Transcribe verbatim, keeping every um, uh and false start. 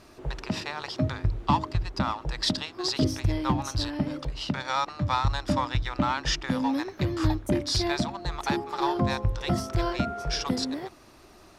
mit gefährlichen Böen. Auch Gewitter und extreme Sichtbehinderungen sind möglich. Behörden warnen vor regionalen Störungen im Funknetz. Personen im Alpenraum werden dringend gebeten, Schutz in